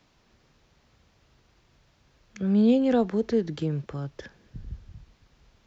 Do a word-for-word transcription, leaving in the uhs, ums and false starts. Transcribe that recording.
у меня не работает геймпад